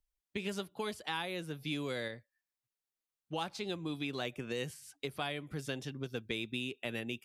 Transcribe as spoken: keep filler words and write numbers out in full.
Because, of course, I, as a viewer, watching a movie like this, if I am presented with a baby and any